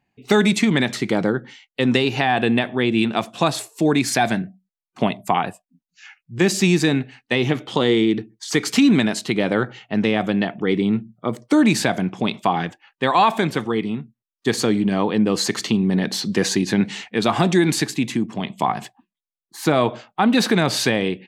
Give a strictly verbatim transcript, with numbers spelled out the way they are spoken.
thirty-two minutes together, and they had a net rating of plus forty-seven point five. This season, they have played sixteen minutes together, and they have a net rating of thirty-seven point five. Their offensive rating, just so you know, in those sixteen minutes this season is one hundred sixty-two point five. So I'm just going to say